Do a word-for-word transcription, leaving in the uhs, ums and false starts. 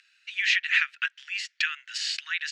You should have at least done the slightest